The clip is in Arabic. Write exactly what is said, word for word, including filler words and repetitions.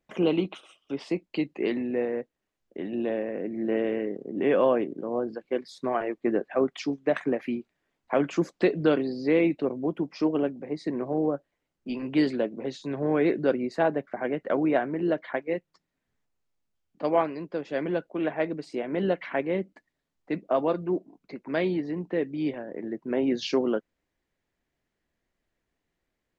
داخله ليك في سكه ال ال ال ال إيه آي اللي هو الذكاء الصناعي وكده، تحاول تشوف داخله فيه، تحاول تشوف تقدر ازاي تربطه بشغلك بحيث ان هو ينجز لك، بحيث ان هو يقدر يساعدك في حاجات او يعمل لك حاجات. طبعا انت مش هيعمل لك كل حاجة، بس يعمل لك حاجات تبقى برضو تتميز انت بيها، اللي تميز شغلك.